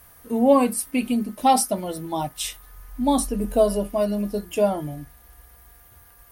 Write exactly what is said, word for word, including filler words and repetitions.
Avoid speaking to customers much, mostly because of my limited German.